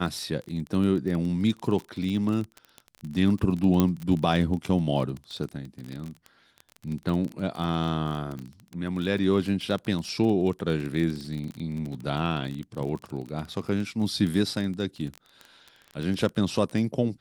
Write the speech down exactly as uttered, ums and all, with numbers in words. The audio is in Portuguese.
Então eu, é um microclima dentro do, do bairro que eu moro, você tá entendendo? Então, a minha mulher e eu, a gente já pensou outras vezes em, em mudar, ir para outro lugar, só que a gente não se vê saindo daqui. A gente já pensou até em comprar